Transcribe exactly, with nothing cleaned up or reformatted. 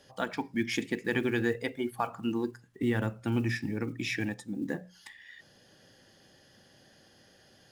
Hatta çok büyük şirketlere göre de epey farkındalık yarattığımı düşünüyorum iş yönetiminde.